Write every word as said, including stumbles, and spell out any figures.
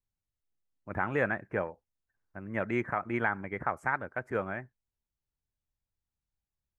Một tháng liền ấy, kiểu nhiều đi khảo, đi làm mấy cái khảo sát ở các trường ấy.